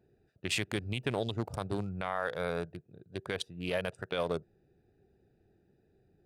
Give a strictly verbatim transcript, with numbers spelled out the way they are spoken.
Dus je kunt niet een onderzoek gaan doen naar uh, de, de kwestie die jij net vertelde.